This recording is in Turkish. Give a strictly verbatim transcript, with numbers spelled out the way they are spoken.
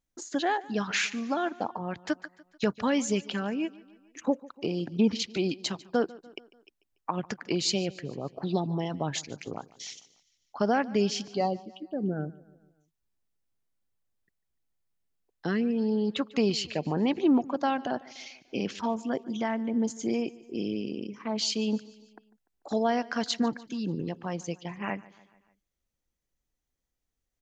sıra yaşlılar da artık yapay zekayı çok e, geniş bir çapta artık e, şey yapıyorlar, kullanmaya başladılar. O kadar değişik geldi ki bana. Ay çok değişik ama ne bileyim o kadar da e, fazla ilerlemesi e, her şeyin kolaya kaçmak değil mi yapay zeka her